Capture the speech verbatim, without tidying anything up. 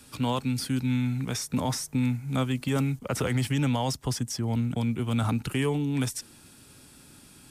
Norden, Süden, Westen, Osten navigieren. Also eigentlich wie eine Mausposition. Und über eine Handdrehung lässt